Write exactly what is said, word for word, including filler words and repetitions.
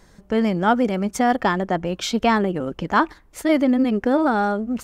ിൽ നിന്നോ വിരമിച്ചവർക്കാണ് ഇത് അപേക്ഷിക്കാനുള്ള യോഗ്യത. സോ ഇതിന് നിങ്ങൾക്ക്